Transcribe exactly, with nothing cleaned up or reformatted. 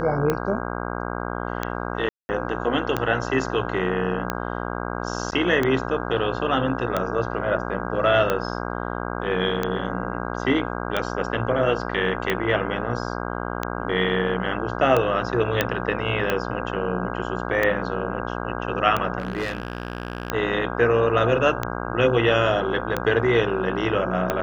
¿Lo has visto? Eh, te comento, Francisco, que sí la he visto, pero solamente las dos primeras temporadas. Eh, sí, las, las temporadas que, que vi al menos eh, me han gustado, han sido muy entretenidas, mucho, mucho suspenso, mucho, mucho drama también. Eh, pero la verdad, luego ya le, le perdí el, el hilo a la, a la